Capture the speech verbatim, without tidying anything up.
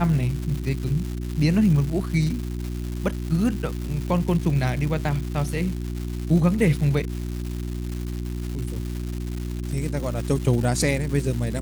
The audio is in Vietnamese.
năm này, dây cứng, biến nó thành một vũ khí. Bất cứ động, con côn trùng nào đi qua tao, tao sẽ cố gắng để phòng vệ. Thế người ta gọi là châu chấu đá xe đấy. Bây giờ mày đã